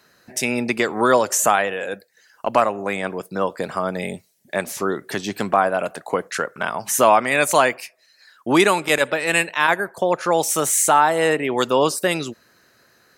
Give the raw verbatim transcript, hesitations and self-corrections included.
to get real excited about a land with milk and honey and fruit, because you can buy that at the Quick Trip now. So, I mean, it's like, we don't get it. But in an agricultural society where those things